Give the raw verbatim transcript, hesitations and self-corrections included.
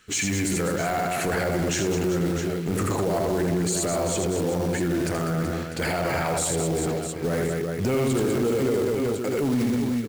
Choose that are apt for having children and for cooperating with a spouse over a long period of time to have a household, right? Those are,